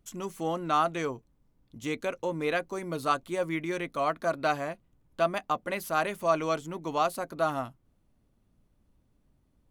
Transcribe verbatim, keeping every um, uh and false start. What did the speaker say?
ਉਸਨੂੰ ਫ਼ੋਨ ਨਾ ਦਿਓ। ਜੇਕਰ ਉਹ ਮੇਰਾ ਕੋਈ ਮਜ਼ਾਕੀਆ ਵੀਡੀਓ ਰਿਕਾਰਡ ਕਰਦਾ ਹੈ, ਤਾਂ ਮੈਂ ਆਪਣੇ ਸਾਰੇ ਫਾਲੋਅਰਜ਼ ਨੂੰ ਗੁਆ ਸਕਦਾ ਹਾਂ।